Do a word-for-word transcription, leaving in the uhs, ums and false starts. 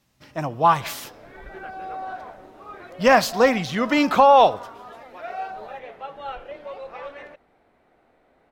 and a wife. Yes, ladies, you're being called.